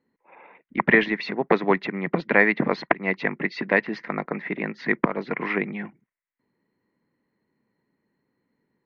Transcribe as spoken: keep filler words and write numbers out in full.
И прежде всего позвольте мне поздравить вас с принятием председательства на Конференции по разоружению.